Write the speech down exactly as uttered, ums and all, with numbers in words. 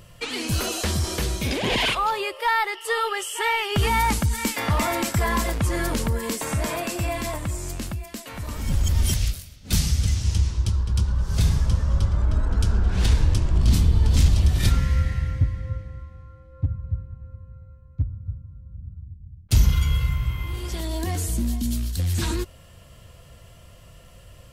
All you gotta do is say yes. All you gotta do is say yes.